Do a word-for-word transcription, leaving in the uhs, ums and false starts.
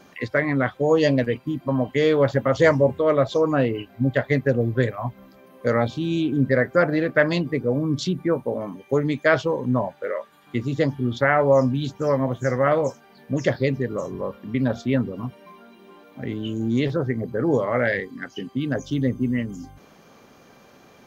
están en La Joya, en Arequipa, Moquegua, se pasean por toda la zona y mucha gente los ve, ¿no? Pero así interactuar directamente con un sitio, como fue en mi caso, no, pero que sí se han cruzado, han visto, han observado, mucha gente lo, lo viene haciendo, ¿no? Y eso es en el Perú. Ahora en Argentina, Chile tienen